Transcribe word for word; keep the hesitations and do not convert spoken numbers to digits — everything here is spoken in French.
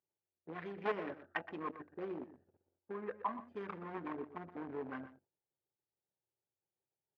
La rivière Achimopétée coule entièrement dans le canton de Bains.